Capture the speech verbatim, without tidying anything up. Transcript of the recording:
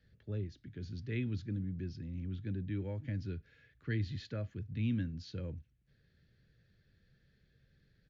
place because his day was going to be busy and he was going to do all kinds of crazy stuff with demons. So